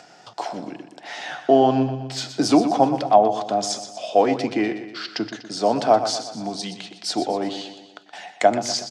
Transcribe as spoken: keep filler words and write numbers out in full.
Cool. Und so kommt auch das heutige Stück Sonntagsmusik zu euch ganz